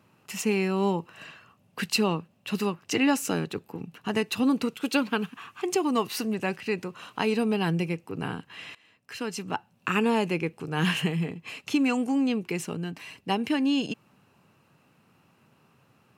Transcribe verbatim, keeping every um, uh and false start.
드세요. 그쵸? 저도 찔렸어요, 조금. 아, 네, 저는 도전 한, 한 적은 없습니다. 그래도, 아, 이러면 안 되겠구나. 그러지 마, 않아야 되겠구나. 김용국님께서는 남편이